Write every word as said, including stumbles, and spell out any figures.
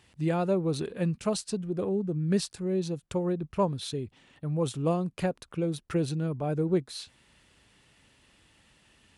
The other was entrusted with all the mysteries of Tory diplomacy, and was long kept close prisoner by the Whigs.